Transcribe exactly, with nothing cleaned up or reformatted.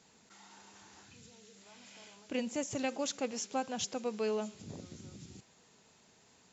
принцесса лягушка бесплатно чтобы было